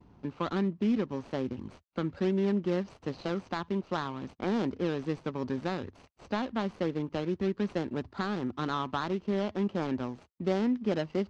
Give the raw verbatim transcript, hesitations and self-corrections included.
for unbeatable savings. From premium gifts to show-stopping flowers and irresistible desserts, start by saving thirty-three percent with Prime on all body care and candles. Then get a fifty